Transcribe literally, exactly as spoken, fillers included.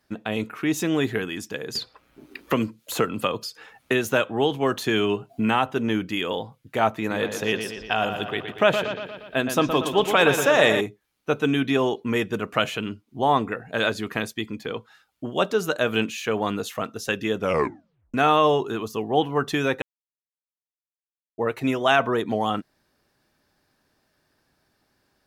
I increasingly hear these days from certain folks is that World War Two, not the New Deal, got the United States out of the Great Depression. And some folks will try to say that the New Deal made the Depression longer, as you were kind of speaking to. What does the evidence show on this front, this idea that, no, it was the World War Two that got, or can you elaborate more on?